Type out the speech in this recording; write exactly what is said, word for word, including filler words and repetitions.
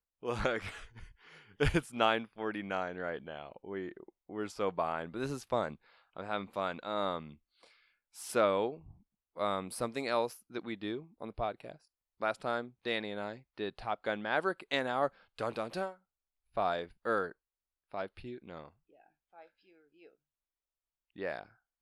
Look, it's nine forty-nine right now. We we're so behind, but this is fun. I'm having fun. Um, so um, something else that we do on the podcast. Last time, Danny and I did Top Gun Maverick and our dun dun dun five or five pew no yeah five pew review. Yeah,